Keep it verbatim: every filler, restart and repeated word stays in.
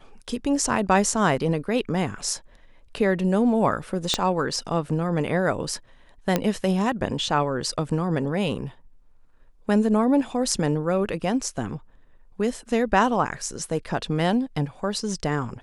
keeping side by side in a great mass, cared no more for the showers of Norman arrows than if they had been showers of Norman rain. When the Norman horsemen rode against them, with their battle-axes they cut men and horses down,